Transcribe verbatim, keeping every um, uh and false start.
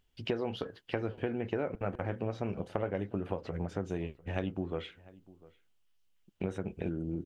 في كذا مس... كذا فيلم كده انا بحب مثلا اتفرج عليه كل فتره، يعني مثلا زي هاري بوتر. مثلا ال...